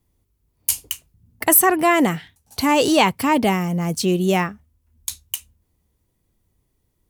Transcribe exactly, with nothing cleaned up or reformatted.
Ƙasar Ghana ta yi iyaka da Najeriya.